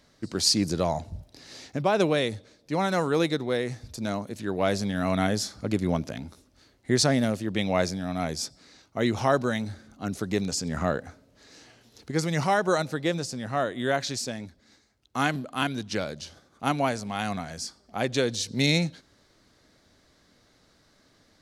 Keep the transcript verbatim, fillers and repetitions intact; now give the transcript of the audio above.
supersedes it all. And by the way, do you want to know a really good way to know if you're wise in your own eyes? I'll give you one thing. Here's how you know if you're being wise in your own eyes. Are you harboring unforgiveness in your heart? Because when you harbor unforgiveness in your heart, you're actually saying, I'm I'm the judge. I'm wise in my own eyes. I judge me.